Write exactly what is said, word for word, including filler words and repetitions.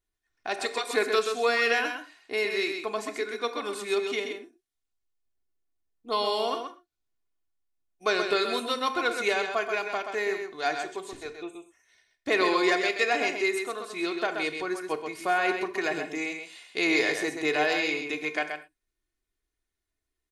Ha hecho conciertos fuera, eh, ¿cómo así que rico conocido quién? No. Bueno, todo el mundo no, pero sí gran parte ha hecho conciertos. Pero obviamente la gente es conocido también por Spotify, porque la gente eh, se entera de, de que canta.